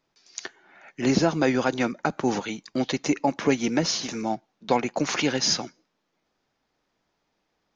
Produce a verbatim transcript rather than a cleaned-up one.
Les armes à uranium appauvri ont été employées massivement dans les conflits récents.